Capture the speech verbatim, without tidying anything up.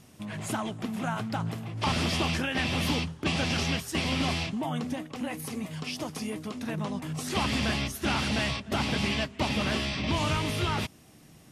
Zalupit vrata, ako što krenem po zlu, pitaćeš me sigurno, molim te, reci mi što ti je to trebalo. Shvati me, strah me, da te mi ne pokore, moram znati.